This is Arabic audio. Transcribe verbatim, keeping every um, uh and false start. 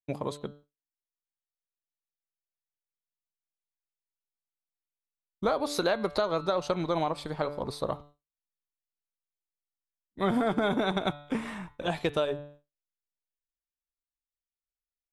وخلاص كده. لا بص، اللعب بتاع الغردقه وشرم ده انا ما اعرفش فيه حاجه خالص الصراحه. احكي طيب.